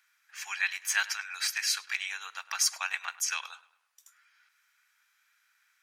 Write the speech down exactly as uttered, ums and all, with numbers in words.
Fu realizzato nello stesso periodo da Pasquale Mazzola.